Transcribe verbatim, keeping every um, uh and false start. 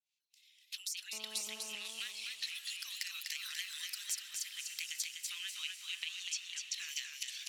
同時佢佢成日喺呢個計劃底下咧，我喺嗰陣時我成日令你嘅情況咧，會會比以前更差㗎。